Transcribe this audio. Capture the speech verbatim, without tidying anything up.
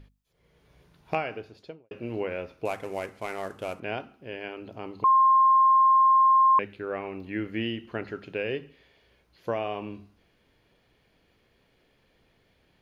Hi, this is Tim Layton with black and white fine art dot net, and I'm going to make your own U V printer today from